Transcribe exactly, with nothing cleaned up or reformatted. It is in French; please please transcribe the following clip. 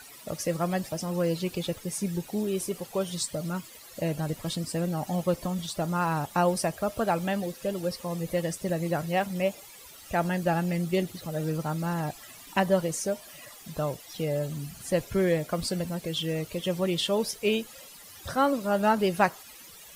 Donc, c'est vraiment une façon de voyager que j'apprécie beaucoup et c'est pourquoi, justement, euh, dans les prochaines semaines, on, on retourne justement à, à Osaka. Pas dans le même hôtel où est-ce qu'on était resté l'année dernière, mais quand même dans la même ville puisqu'on avait vraiment adoré ça. Donc, euh, c'est un peu comme ça maintenant que je, que je vois les choses et prendre vraiment des vacances.